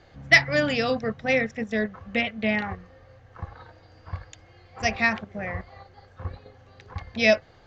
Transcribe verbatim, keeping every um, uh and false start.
It's not really over players because they're bent down. It's like half a player. Yep.